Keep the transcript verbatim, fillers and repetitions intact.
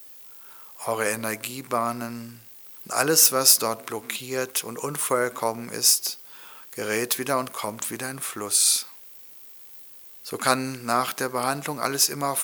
eure Energiebahnen, alles, was dort blockiert und unvollkommen ist, gerät wieder und kommt wieder in Fluss. So kann nach der Behandlung alles immer